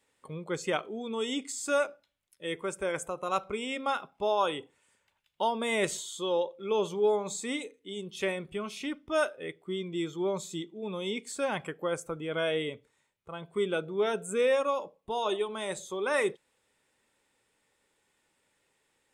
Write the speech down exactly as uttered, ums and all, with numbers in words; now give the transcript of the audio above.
comunque sia uno x, e questa era stata la prima. Poi ho messo lo Swansea in Championship e quindi Swansea uno x, anche questa direi tranquilla due a zero. Poi ho messo lei